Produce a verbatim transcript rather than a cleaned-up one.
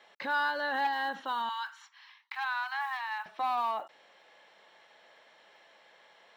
Colour hair farts. Colour hair farts.